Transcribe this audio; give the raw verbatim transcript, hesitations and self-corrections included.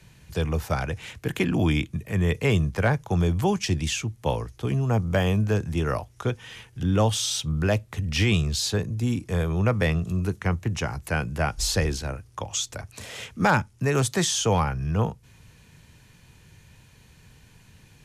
poterlo fare, perché lui entra come voce di supporto in una band di rock, Los Black Jeans, di eh, una band campeggiata da César Costa. Ma nello stesso anno